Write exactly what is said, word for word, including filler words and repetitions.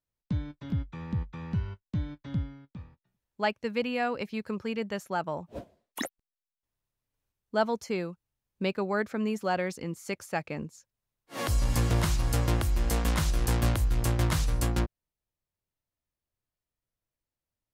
Like the video if you completed this level. Level two. Make a word from these letters in six seconds.